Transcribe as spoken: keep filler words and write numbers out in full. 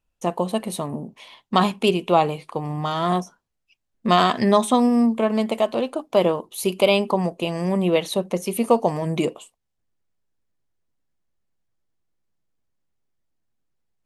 Esas cosas que son más espirituales, como más, más, no son realmente católicos, pero sí creen como que en un universo específico como un Dios.